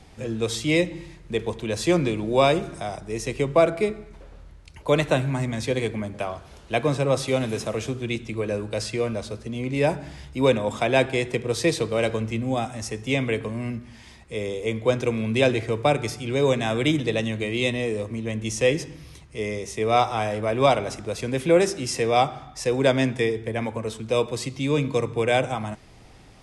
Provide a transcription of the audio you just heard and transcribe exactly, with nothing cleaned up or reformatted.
el dossier de postulación de Uruguay a, de ese geoparque con estas mismas dimensiones que comentaba: la conservación, el desarrollo turístico, la educación, la sostenibilidad. Y bueno, ojalá que este proceso, que ahora continúa en septiembre con un eh, encuentro mundial de geoparques y luego en abril del año que viene, de dos mil veintiséis, eh, se va a evaluar la situación de Flores y se va, seguramente, esperamos con resultado positivo, incorporar a Manabí.